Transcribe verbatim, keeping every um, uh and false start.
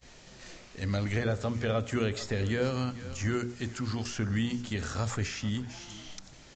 Et malgré la température extérieure, Dieu est toujours celui qui rafraîchit